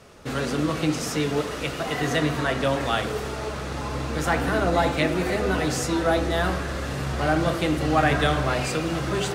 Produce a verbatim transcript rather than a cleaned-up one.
I'm looking to see what if, if there's anything I don't like. Because I kind of like everything that I see right now, but I'm looking for what I don't like. So when you push